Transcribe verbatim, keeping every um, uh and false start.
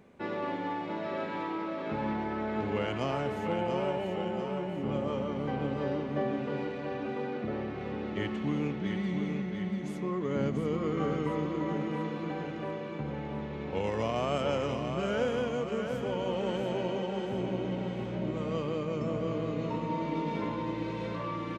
When I fall in love, it will be forever, or I'll never fall in love.